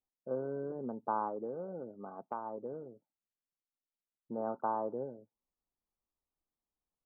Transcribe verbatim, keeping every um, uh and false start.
เอ้ยมันตายเด้อหมาตายเด้อแมวตายเด้อ